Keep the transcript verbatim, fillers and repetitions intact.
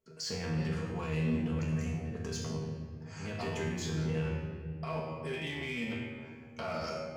say them a different way, you know what I mean, at this point. You have to introduce them, yeah. Oh, you mean, uh,